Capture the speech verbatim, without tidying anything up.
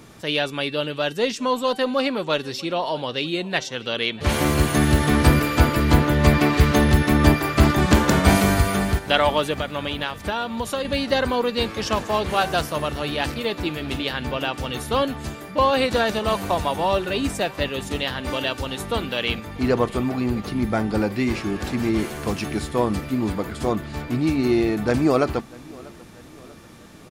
طی از میدان ورزش موضوعات مهم ورزشی را آماده نشر داریم. در آغاز برنامه این هفته مصاحبه‌ای در مورد انکشافات و دستاوردهای اخیر تیم ملی هندبال افغانستان با هدایت الله کاموال رئیس فدراسیون هندبال افغانستان داریم. اینا براتون میگیم تیم بنگلادش و تیم تاجیکستان، تیم ازبکستان اینی دمی حالت